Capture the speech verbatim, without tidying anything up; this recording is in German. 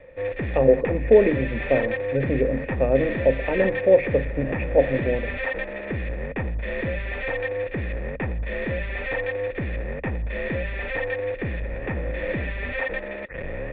Auch im vorliegenden Fall müssen wir uns fragen, ob allen Vorschriften entsprochen wurde.